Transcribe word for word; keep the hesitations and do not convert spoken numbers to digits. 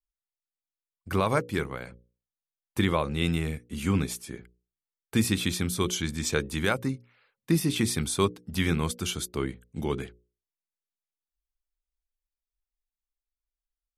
Глава первая. Треволнения юности. тысяча семьсот шестьдесят девятый — тысяча семьсот девяносто шестой годы.